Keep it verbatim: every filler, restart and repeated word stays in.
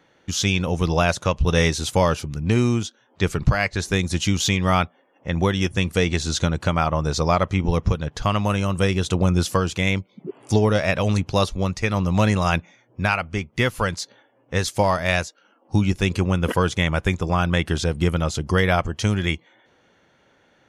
you've seen over the last couple of days as far as from the news, different practice things that you've seen, Ron? And where do you think Vegas is going to come out on this? A lot of people are putting a ton of money on Vegas to win this first game. Florida at only plus one ten on the money line. Not a big difference as far as who you think can win the first game. I think the line makers have given us a great opportunity